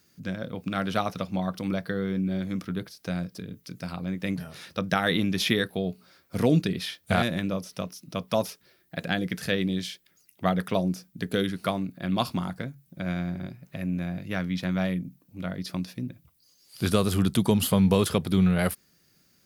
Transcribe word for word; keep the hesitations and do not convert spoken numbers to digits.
de, op, naar de zaterdagmarkt om lekker hun, uh, hun producten te, te, te, te halen. En ik denk ja. dat daarin de cirkel rond is. Ja. Hè? En dat dat, dat dat uiteindelijk hetgeen is waar de klant de keuze kan en mag maken. Uh, en uh, ja, wie zijn wij om daar iets van te vinden? Dus dat is hoe de toekomst van boodschappen doen er